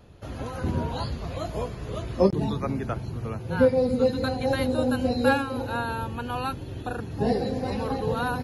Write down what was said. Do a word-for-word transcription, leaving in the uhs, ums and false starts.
Tuntutan kita sebetulnya. Nah, tuntutan kita itu tentang uh, menolak Perpu nomor dua